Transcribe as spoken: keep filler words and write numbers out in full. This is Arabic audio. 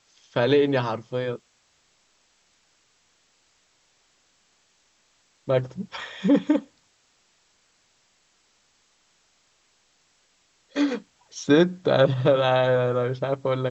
فاجئني حرفيا. مكتب. ست. انا انا أنا مش عارف اقول لك.